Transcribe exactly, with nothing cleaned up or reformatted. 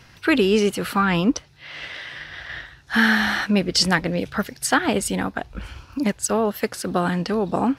pretty easy to find. Uh, maybe it's just not going to be a perfect size, you know, but it's all fixable and doable.